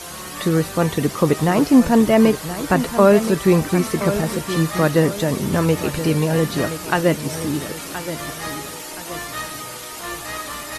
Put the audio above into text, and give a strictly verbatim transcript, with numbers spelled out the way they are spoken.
to respond to the COVID nineteen pandemic, but also to increase the capacity for the genomic epidemiology of other diseases.